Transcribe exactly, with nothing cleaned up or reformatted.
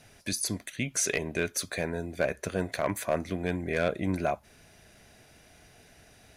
bis zum Kriegsende zu keinen weiteren Kampfhandlungen mehr in Lapp.